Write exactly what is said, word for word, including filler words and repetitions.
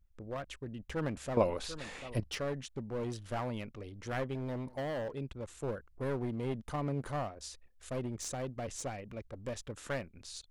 The watch were determined fellows, and charged the boys valiantly, driving them all into the fort, where we made common cause, fighting side by side like the best of friends.